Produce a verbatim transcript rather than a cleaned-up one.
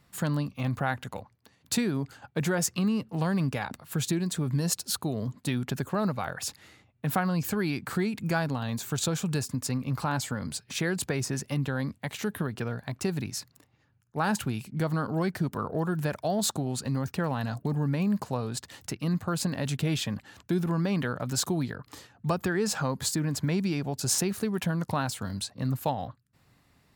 friendly, and practical. Two, address any learning gap for students who have missed school due to the coronavirus. And finally, three, create guidelines for social distancing in classrooms, shared spaces, and during extracurricular activities. Last week, Governor Roy Cooper ordered that all schools in North Carolina would remain closed to in-person education through the remainder of the school year. But there is hope students may be able to safely return to classrooms in the fall.